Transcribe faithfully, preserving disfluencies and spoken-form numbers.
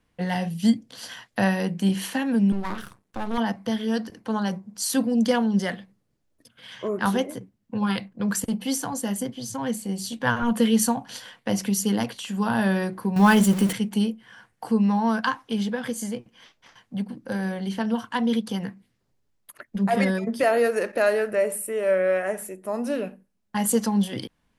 la vie euh, des femmes noires pendant la période, pendant la Seconde Guerre mondiale. En Ok. fait, ouais, donc c'est puissant, c'est assez puissant et c'est super intéressant parce que c'est là que tu vois euh, comment elles étaient traitées, comment... euh, Ah, et j'ai pas précisé, du coup, euh, les femmes noires américaines. Ah Donc, oui, euh, donc période, période assez, euh, assez tendue. assez tendu.